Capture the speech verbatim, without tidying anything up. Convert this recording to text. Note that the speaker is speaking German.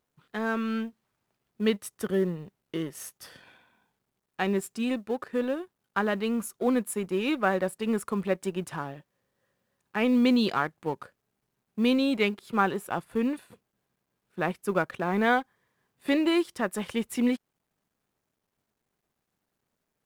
ähm, mit drin ist eine Steelbook-Hülle, allerdings ohne C D, weil das Ding ist komplett digital. Ein Mini-Artbook. Mini, denke ich mal, ist A fünf, vielleicht sogar kleiner. Finde ich tatsächlich ziemlich